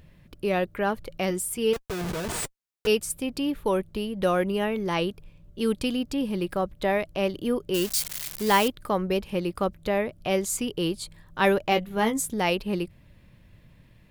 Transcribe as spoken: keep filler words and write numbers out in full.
aircraft LCA কুৰ্ভছ এইচটিটি forty Dornier light utility helicopter LUH light combat helicopter LCH আৰু advanced light helicopter